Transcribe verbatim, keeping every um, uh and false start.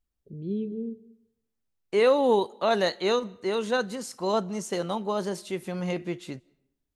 Comigo. Eu, olha, eu, eu já discordo nisso aí. Eu não gosto de assistir filme repetido.